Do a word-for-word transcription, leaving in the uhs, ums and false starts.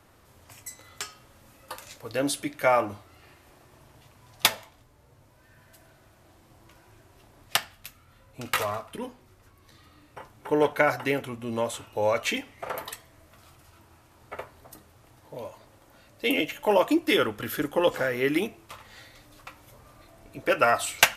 Podemos picá-lo. Em quatro. Colocar dentro do nosso pote. Ó. Tem gente que coloca inteiro, eu prefiro colocar ele em, em pedaço.